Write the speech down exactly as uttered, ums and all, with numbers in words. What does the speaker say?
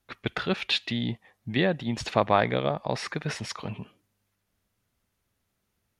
betrifft die Wehrdienstverweigerer aus Gewissensgründen.